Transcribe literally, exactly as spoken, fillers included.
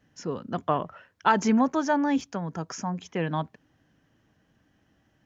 そう、なんか、あ、地元じゃない人もたくさん来てるなって。